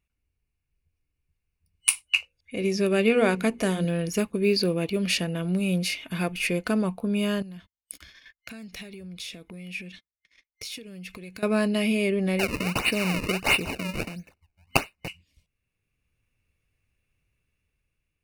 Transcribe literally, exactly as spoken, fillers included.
Erizooba ry'orwakataano niriza kuba eizooba ry'omushana mwingi aha bicweka makumi ana kandi tihariyo mugisha gw'enjura tikirungi kureka abaana aheeru nari ekintu kyona eky'okucweka omushana.